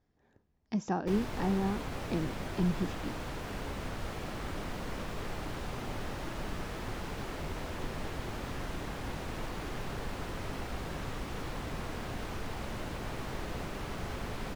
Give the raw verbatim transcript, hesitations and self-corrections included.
S L A, I R A and N H B.